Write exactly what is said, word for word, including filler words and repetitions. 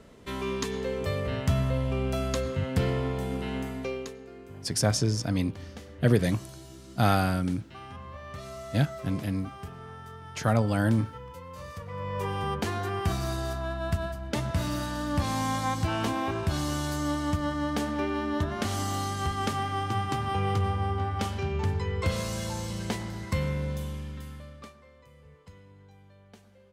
Successes, I mean, everything. Um, yeah, and, and try to learn.